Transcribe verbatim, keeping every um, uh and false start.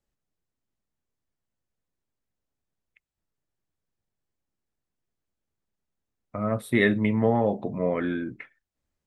Ah, sí, el mismo, como el,